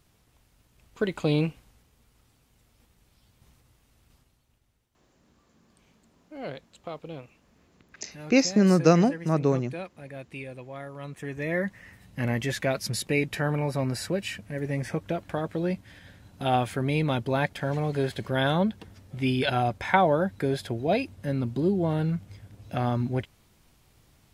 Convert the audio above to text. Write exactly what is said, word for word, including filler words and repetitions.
Pretty clean. Alright, let's pop it in. Песня на Дону, на Доне. I got the, uh, the wire run through there, and I just got some spade terminals on the switch. Everything's hooked up properly. Uh, for me, my black terminal goes to ground, the uh, power goes to white, and the blue one, um, which